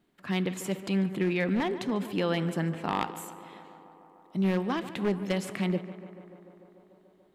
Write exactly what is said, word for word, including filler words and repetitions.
kind of sifting through your mental feelings and thoughts, and you're left with this kind of